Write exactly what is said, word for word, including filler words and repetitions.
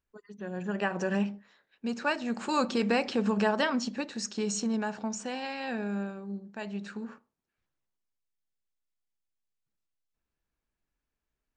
Ouais, je, je regarderai. Mais toi, du coup, au Québec, vous regardez un petit peu tout ce qui est cinéma français euh, ou pas du tout?